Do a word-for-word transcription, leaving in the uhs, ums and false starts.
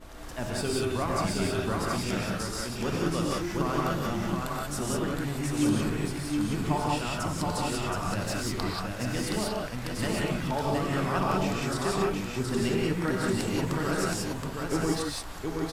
Episode is brought to you by Breast Insurance. Whether you love true crime, celebrity news, you call the shots on Salty Shots, that's true. And guess what? Now you call the name of our insurance with the name of Breast Insurance. It works. It works.